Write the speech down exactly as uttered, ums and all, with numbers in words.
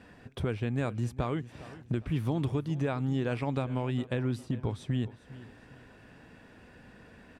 octogénaire disparu depuis vendredi dernier. La gendarmerie, elle aussi, poursuit